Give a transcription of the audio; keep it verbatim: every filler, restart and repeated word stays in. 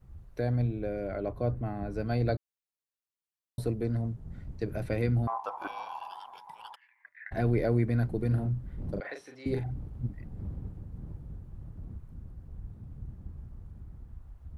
تعمل آه، علاقات مع زمايلك، تواصل بينهم، تبقى فاهمهم، تبقى قوي قوي بينك وبينهم. فبحس دي